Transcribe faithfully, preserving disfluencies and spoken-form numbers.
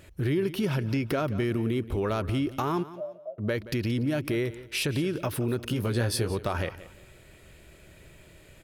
ریڑھ کی ہڈی کا بیرونی پھوڑا بھی عام بیکٹیریمیا کے شدید عفونت کی وجہ سے ہوتا ہے۔